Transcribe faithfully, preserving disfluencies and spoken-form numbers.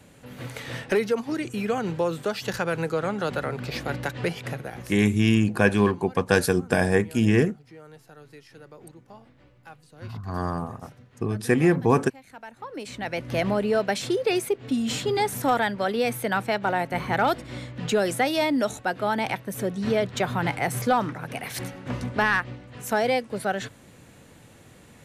رئیس جمهور ایران بازداشت خبرنگاران را در آن کشور تقبیح کرده است. यही काजोल को पता चलता है कि ये हाँ तो चलिए बहुत خبرها میشنوید که ماریا بشیر رئیس پیشین سارنوالی استیناف ولایت هرات جایزه نخبگان اقتصادی جهان اسلام را گرفت و سایر گزارش